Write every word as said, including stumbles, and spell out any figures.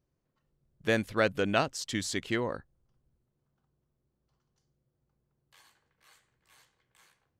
Then thread the nuts to secure.